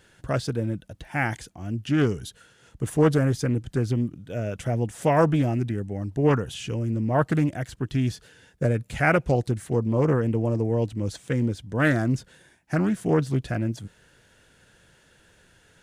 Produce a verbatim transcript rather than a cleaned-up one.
unprecedented attacks on Jews. But Ford's anti-Semitism uh, traveled far beyond the Dearborn borders, showing the marketing expertise that had catapulted Ford Motor into one of the world's most famous brands. Henry Ford's lieutenants